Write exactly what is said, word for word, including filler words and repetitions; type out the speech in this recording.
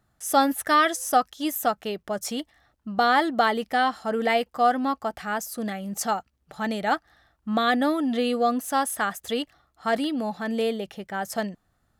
संस्कार सकिसकेपछि बालबालिकाहरूलाई कर्मकथा सुनाइन्छ भनेर मानव नृवंशशास्त्री हरि मोहनले लेखेका छन्।